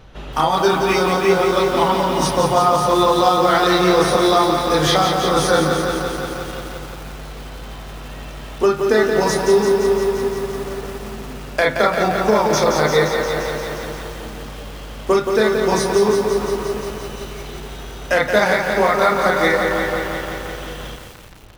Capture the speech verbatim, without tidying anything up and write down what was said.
আমাদের প্রিয় নবী হযরত মুহাম্মদ মুস্তাফা সাল্লাল্লাহু আলাইহি ওয়াসাল্লাম ইরশাদ করেছেন, প্রত্যেক বস্তু একটা মুখ্য অংশ থাকে, প্রত্যেক বস্তু একটা হেডকোয়ার্টার থাকে,